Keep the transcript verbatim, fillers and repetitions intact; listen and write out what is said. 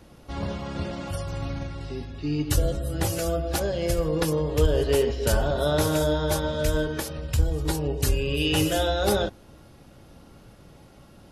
सिद्धि सपनो थयो वरसाद कहूं पीना